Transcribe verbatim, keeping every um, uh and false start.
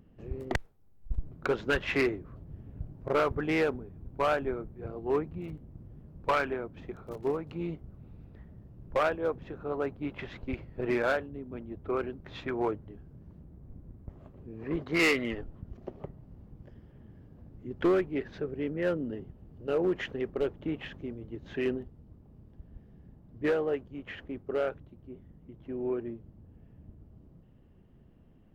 Казначеев. Проблемы палеобиологии, палеопсихологии, палеопсихологический реальный мониторинг сегодня. Введение. Итоги современной научной и практической медицины, биологической практики и теории,